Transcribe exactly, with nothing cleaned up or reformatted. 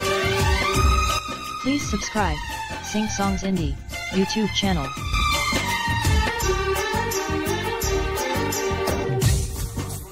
Please subscribe, Sing Songs Indie, YouTube channel.